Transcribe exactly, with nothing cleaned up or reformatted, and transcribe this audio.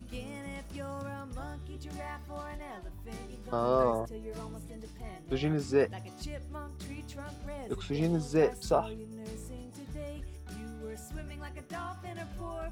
اه اكسجين الذئب. اكسجين الذئب صح.